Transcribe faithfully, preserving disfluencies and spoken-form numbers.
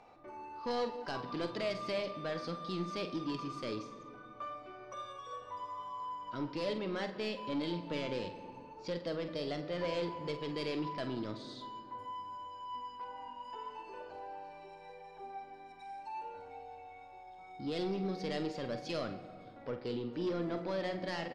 Job capítulo trece, versos quince y dieciséis. Aunque él me mate, en él esperaré. Ciertamente delante de él defenderé mis caminos. Y él mismo será mi salvación, porque el impío no podrá entrar